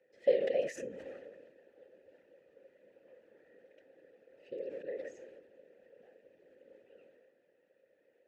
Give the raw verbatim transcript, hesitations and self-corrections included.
Filmplexen. Filmplex.